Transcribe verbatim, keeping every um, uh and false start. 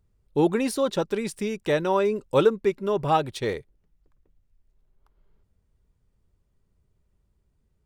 ઓગણીસસો છત્રીસથી કેનોઇંગ ઓલિમ્પિકનો ભાગ છે.